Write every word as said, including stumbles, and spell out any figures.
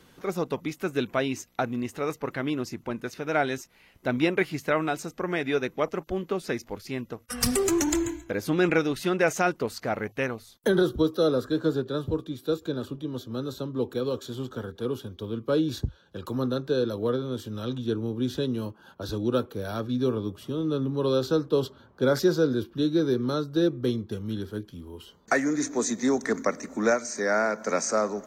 Otras autopistas del país, administradas por Caminos y Puentes Federales, también registraron alzas promedio de cuatro punto seis por ciento. Presumen reducción de asaltos carreteros. En respuesta a las quejas de transportistas que en las últimas semanas han bloqueado accesos carreteros en todo el país, el comandante de la Guardia Nacional, Guillermo Briceño, asegura que ha habido reducción en el número de asaltos gracias al despliegue de más de veinte mil efectivos. Hay un dispositivo que en particular se ha trazado